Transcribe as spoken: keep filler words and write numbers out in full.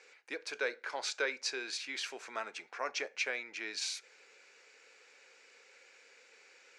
The up-to-date cost data is useful for managing project changes.